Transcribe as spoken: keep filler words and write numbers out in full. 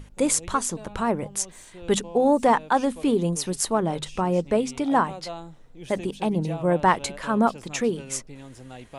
This puzzled the pirates, but all their other feelings were swallowed by a base delight that the enemy were about to come up the trees.